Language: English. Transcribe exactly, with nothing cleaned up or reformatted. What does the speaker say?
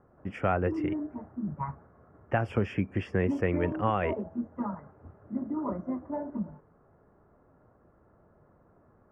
neutrality. That's what Sri Krishna is saying when I